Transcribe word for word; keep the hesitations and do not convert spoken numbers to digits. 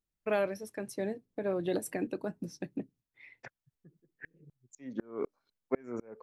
raro esas canciones, pero yo las canto cuando suenan. Sí, yo, pues, o sea,